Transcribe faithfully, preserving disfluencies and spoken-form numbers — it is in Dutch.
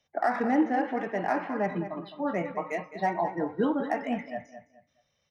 De argumenten voor de tenuitvoerlegging van het spoorwegenpakket zijn al veelvuldig uiteengezet.